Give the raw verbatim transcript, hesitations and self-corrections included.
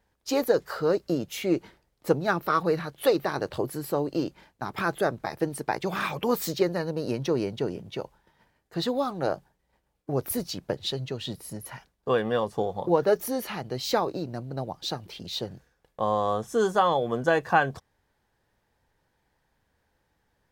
接着可以去怎么样发挥它最大的投资收益，哪怕赚百分之百，就花好多时间在那边研究研究研究。可是忘了我自己本身就是资产。对，没有错哈。我的资产的效益能不能往上提升？呃，事实上我们在看